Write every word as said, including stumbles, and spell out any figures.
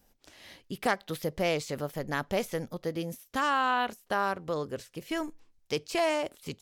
И както се пееше в една песен от един стар, стар български филм, тече, всичко